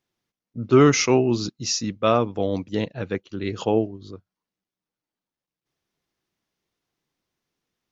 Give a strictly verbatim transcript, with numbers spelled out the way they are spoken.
Deux choses ici-bas vont bien avec les roses.